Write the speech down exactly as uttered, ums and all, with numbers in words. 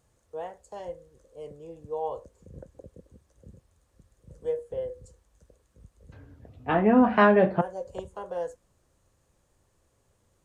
Rather in New York with it. I don't have the contact came from us